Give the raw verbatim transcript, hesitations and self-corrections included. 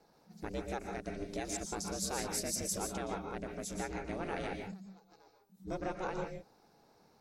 Baik, karena demikian setelah selesai sesi soal jawab pada persidangan Dewan Rakyat, beberapa ahli